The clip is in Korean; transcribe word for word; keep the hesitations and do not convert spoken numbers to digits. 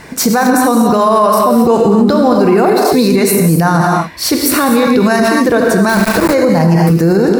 지방선거 선거 운동원으로 열심히 일했습니다. 십삼 일 동안 힘들었지만 끝내고 나니 뿌듯.